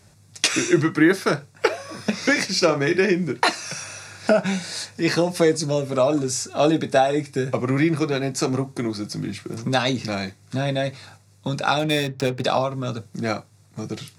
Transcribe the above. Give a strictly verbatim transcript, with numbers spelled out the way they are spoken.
Überprüfen. Vielleicht ist da mehr dahinter. Ich hoffe jetzt mal für alles, alle Beteiligten. Aber Urin kommt ja nicht so am Rücken raus zum Beispiel. Nein. Nein, nein, nein. Und auch nicht äh, bei den Armen. Oder? Ja, oder